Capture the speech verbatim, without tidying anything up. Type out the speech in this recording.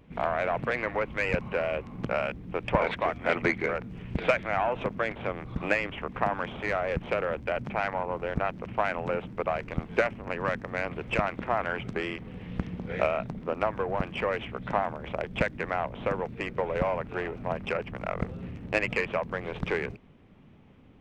All right, I'll bring them with me at uh, uh, the twelve o'clock. That'll be good. Secondly, I'll also bring some names for Commerce, C I A, et cetera at that time, although they're not the final list, but I can definitely recommend that John Connors be uh, the number one choice for Commerce. I've checked him out with several people. They all agree with my judgment of him. In any case, I'll bring this to you.